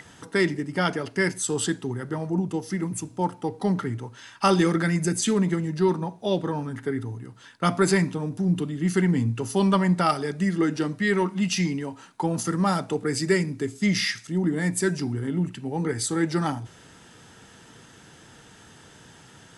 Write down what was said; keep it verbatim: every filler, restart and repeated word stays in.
sportelli dedicati al terzo settore abbiamo voluto offrire un supporto concreto alle organizzazioni che ogni giorno operano nel territorio. Rappresentano un punto di riferimento fondamentale, a dirlo è Giampiero Licinio, confermato presidente F I S C Friuli Venezia Giulia nell'ultimo congresso regionale.